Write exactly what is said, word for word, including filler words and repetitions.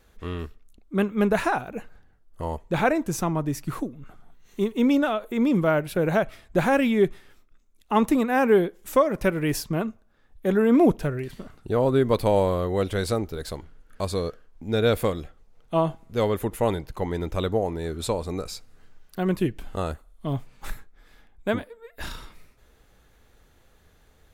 Mm. Men, men det här, ja. det här är inte samma diskussion. I, i, mina, I min värld så är det här, det här är ju, antingen är du för terrorismen eller emot terrorismen. Ja, det är ju bara att ta World Trade Center liksom. Alltså, när det föll. Ja. Det har väl fortfarande inte kommit in en taliban i U S A sedan dess. Nej, men typ. Nej. Ja. Nej, men...